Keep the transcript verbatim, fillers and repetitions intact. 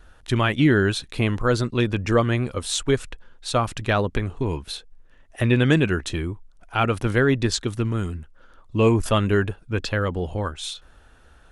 To my ears came presently the drumming of swift, soft-galloping hooves, and in a minute or two, out of the very disk of the moon, low thundered the terrible horse.